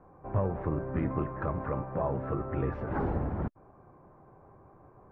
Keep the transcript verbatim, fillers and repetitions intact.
Powerful people come from powerful places.